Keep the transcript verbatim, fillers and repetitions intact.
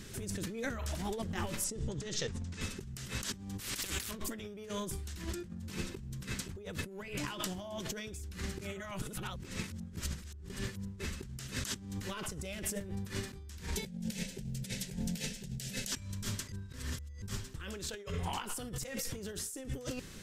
Please, because we are all about simple dishes. They're comforting meals. We have great alcohol drinks. We are all about lots of dancing. I'm going to show you awesome tips. These are simply